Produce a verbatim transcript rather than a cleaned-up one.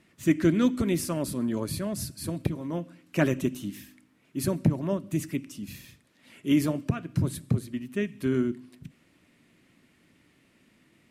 c'est que nos connaissances en neurosciences sont purement qualitatives. Ils sont purement descriptifs. Et ils n'ont pas de poss- possibilité de